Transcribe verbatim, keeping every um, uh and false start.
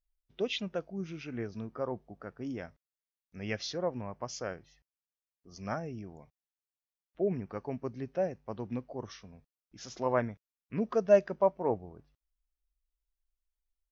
точно такую же железную коробку, как и я. Но я все равно опасаюсь. Знаю его. Помню, как он подлетает, подобно коршуну, и со словами «Ну-ка, дай-ка попробовать».